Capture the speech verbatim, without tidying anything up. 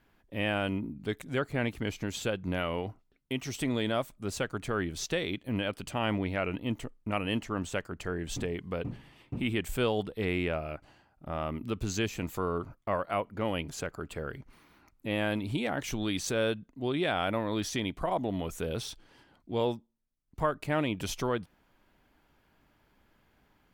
and the, their county commissioners said no. Interestingly enough, the Secretary of State, and at the time we had an inter, not an interim Secretary of State, but he had filled a uh, um, the position for our outgoing secretary. And he actually said, well, yeah, I don't really see any problem with this. Well, Park County destroyed